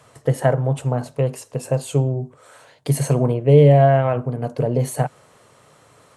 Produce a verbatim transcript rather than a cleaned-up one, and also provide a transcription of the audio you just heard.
expresar mucho más, puede expresar su quizás alguna idea, alguna naturaleza